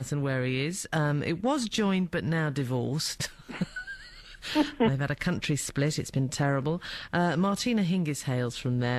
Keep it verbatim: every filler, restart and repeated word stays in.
and where he is. Um, it was joined but now divorced. They've had a country split. It's been terrible. Uh, Martina Hingis hails from there.